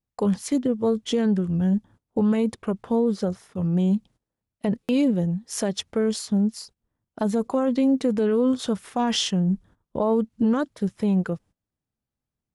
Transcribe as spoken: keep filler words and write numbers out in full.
considerable gentlemen who made proposals for me, and even such persons as, according to the rules of fashion, ought not to think of